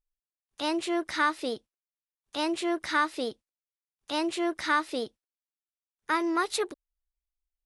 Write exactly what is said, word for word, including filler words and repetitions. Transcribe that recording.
Andrew Coffey. Andrew Coffey. Andrew Coffey. I'm much obliged.